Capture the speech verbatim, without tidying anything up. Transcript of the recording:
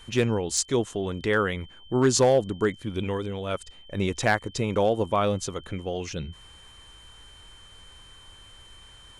Generals, skillful and daring, were resolved to break through the northern left, and the attack attained all the violence of a convulsion.